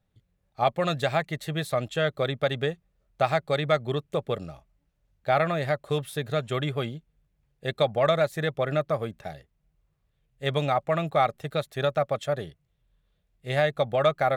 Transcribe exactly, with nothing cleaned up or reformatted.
ଆପଣ ଯାହା କିଛି ବି ସଞ୍ଚୟ କରିପାରିବେ ତାହା କରିବା ଗୁରୁତ୍ୱପୂର୍ଣ୍ଣ, କାରଣ ଏହା ଖୁବ୍ ଶୀଘ୍ର ଯୋଡ଼ି ହୋଇ ଏକ ବଡ଼ ରାଶିରେ ପରିଣତ ହୋଇଥାଏ, ଏବଂ ଆପଣଙ୍କ ଆର୍ଥିକ ସ୍ଥିରତା ପଛରେ ଏହା ଏକ ବଡ଼ କାରକ ।